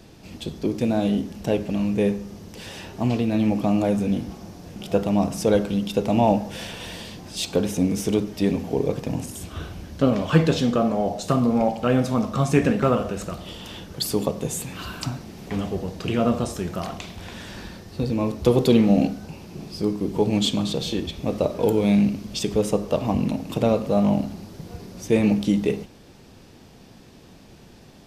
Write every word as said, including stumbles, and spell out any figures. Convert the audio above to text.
ちょっと打てないタイプなので、あまり何も考えずに来た球、ストライクに来た球をしっかりスイングするっていうのを心がけてます。ただ入った瞬間のスタンドのライオンズファンの歓声ってのはいかがだったですか？すごかったですね。こんなここ鳥肌立つというか、そうですね、まあ、打ったことにもすごく興奮しましたし、また応援してくださったファンの方々の声援も聞いて